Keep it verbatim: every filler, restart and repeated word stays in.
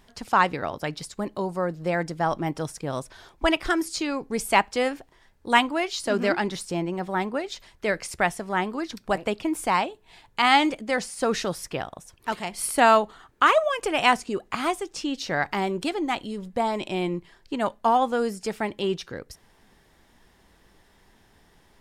to five-year-olds. I just went over their developmental skills. When it comes to receptive language, so mm-hmm. their understanding of language, their expressive language, what right. they can say, and their social skills. Okay. So I wanted to ask you, as a teacher, and given that you've been in, you know, all those different age groups,